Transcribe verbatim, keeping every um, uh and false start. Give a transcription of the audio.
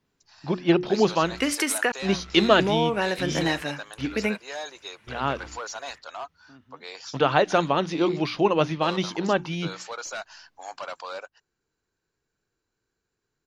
Gut, ihre Promos waren nicht immer die, die ja, unterhaltsam waren sie irgendwo schon, aber sie waren nicht immer die